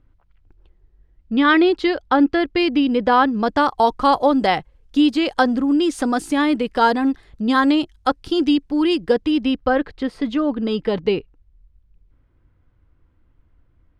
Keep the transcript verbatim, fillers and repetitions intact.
ञ्याणें च, अंतर भेदी निदान मता औखा होंदा ऐ की जे अंदरूनी समस्याएं दे कारण ञ्याणे अक्खीं दी पूरी गति दी परख च सैह्‌योग नेईं करदे।